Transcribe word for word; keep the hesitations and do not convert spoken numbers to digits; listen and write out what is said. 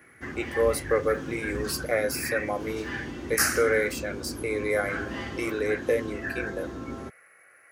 It was probably used as a mummy restoration area in the later New Kingdom.